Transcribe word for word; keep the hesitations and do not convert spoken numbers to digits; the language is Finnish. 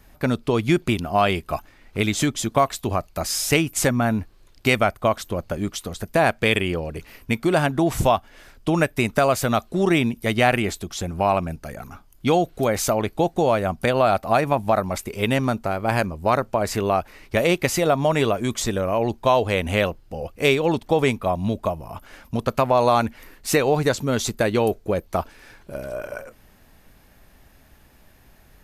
Nyt tuo Jypin aika, eli syksy kaksituhattaseitsemän, kevät kaksituhattayksitoista, tämä periodi, niin kyllähän Duffa tunnettiin tällaisena kurin ja järjestyksen valmentajana. Joukkueessa oli koko ajan pelaajat aivan varmasti enemmän tai vähemmän varpaisillaan, ja eikä siellä monilla yksilöillä ollut kauhean helppoa. Ei ollut kovinkaan mukavaa, mutta tavallaan se ohjasi myös sitä joukkuetta. Öö,